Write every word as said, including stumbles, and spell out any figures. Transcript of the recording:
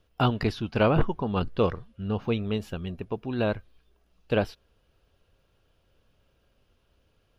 Aunque su trabajo como actor no fue inmensamente popular, tras